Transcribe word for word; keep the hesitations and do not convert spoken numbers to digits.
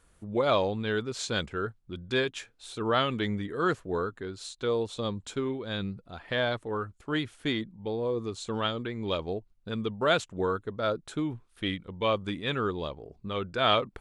well near the center. The ditch surrounding the earthwork is still some two and a half or three feet below the surrounding level, and the breastwork about two feet above the inner level. No doubt